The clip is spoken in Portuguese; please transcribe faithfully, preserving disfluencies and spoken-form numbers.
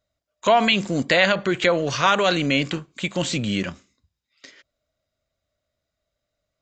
Comem com terra porque é o raro alimento que conseguiram.